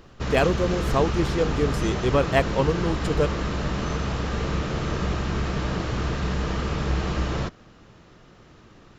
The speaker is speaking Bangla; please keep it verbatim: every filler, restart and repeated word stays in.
তেরোতম সাউথ এশিয়ান গেমসে এবার এক অনন্য উচ্চতার